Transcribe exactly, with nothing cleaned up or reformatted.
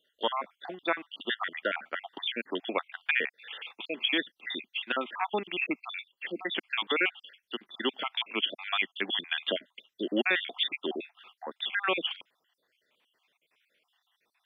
와 통장 기재합니다. 라고 보시면 좋을 것 같은데 우선 지에스티 지난 사 분기 실적 최대 실적을 좀 기록할 것으로 전망이 되고 있는 점, 올해 역시도 어, 칠월